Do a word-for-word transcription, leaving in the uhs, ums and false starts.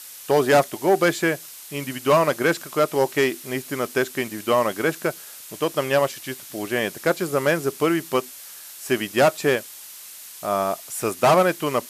този автогол беше индивидуална грешка, която, окей, наистина тежка индивидуална грешка, но Тотнъм нямаше чисто положение. Така че за мен за първи път се видя, че а, създаването на